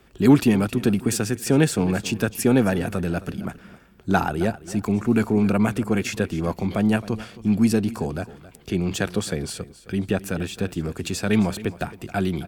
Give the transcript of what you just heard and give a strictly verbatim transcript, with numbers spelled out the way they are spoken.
Le ultime battute di questa sezione sono una citazione variata della prima. L'aria si conclude con un drammatico recitativo accompagnato in guisa di coda, che in un certo senso rimpiazza il recitativo che ci saremmo aspettati all'inizio.